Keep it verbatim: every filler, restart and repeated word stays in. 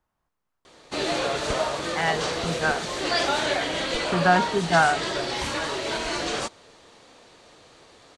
哎，是的，是的，是的。